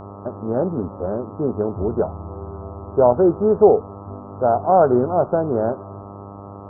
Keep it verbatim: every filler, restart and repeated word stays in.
年底前进行补缴。缴费基数在二零二三年